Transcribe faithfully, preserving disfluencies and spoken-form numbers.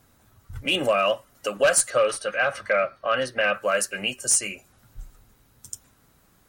Meanwhile, the west coast of Africa on his map lies beneath the sea.